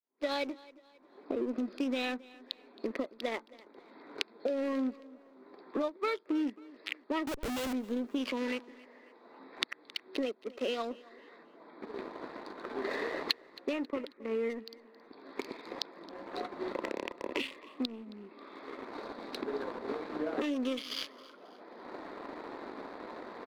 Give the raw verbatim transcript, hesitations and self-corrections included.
done, that you can see there, and put that. And, well, first we want to put the baby blue piece on it to make the tail. Then put it there. And just